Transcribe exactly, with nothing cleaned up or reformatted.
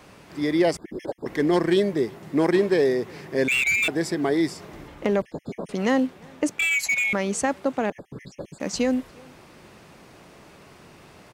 artillerías porque no rinde, no rinde el de ese maíz. El objetivo final es maíz apto para la comercialización.